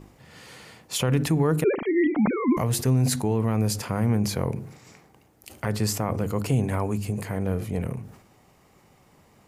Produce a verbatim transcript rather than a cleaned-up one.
started to work. I was still in school around this time, and so I just thought, like, okay, now we can kind of, you know,